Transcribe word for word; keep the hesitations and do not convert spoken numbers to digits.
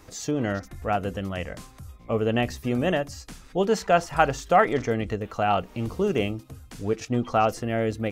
sooner rather than later. Over the next few minutes, we'll discuss how to start your journey to the cloud, including which new cloud scenarios make